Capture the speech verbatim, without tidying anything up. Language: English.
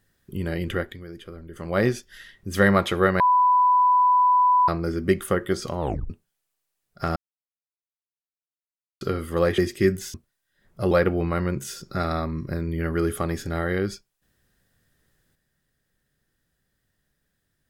you know, interacting with each other in different ways. It's very much a romance. Um, there's a big focus on uh, of relation to these kids, relatable moments, um, and, you know, really funny scenarios.